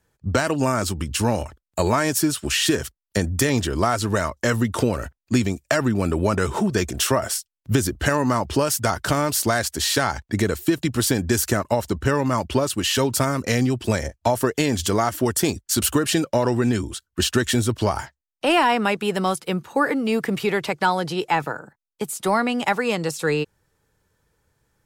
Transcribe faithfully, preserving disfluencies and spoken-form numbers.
Battle lines will be drawn, alliances will shift, and danger lies around every corner, leaving everyone to wonder who they can trust. Visit ParamountPlus.com slash The Shot to get a fifty percent discount off the Paramount Plus with Showtime annual plan. Offer ends July fourteenth. Subscription auto-renews. Restrictions apply. A I might be the most important new computer technology ever. It's storming every industry.